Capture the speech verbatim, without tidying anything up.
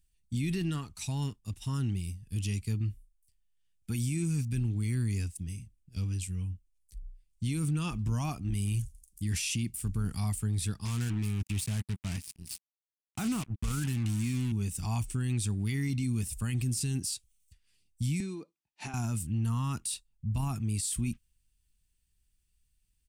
You did not call upon me, O Jacob, but you have been weary of me, O Israel. You have not brought me your sheep for burnt offerings or honored me with your sacrifices. I've not burdened you with offerings or wearied you with frankincense. You have not bought me sweet